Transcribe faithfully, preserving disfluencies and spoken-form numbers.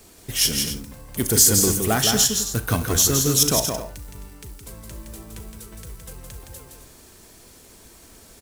If the symbol flashes, the compressor will stop.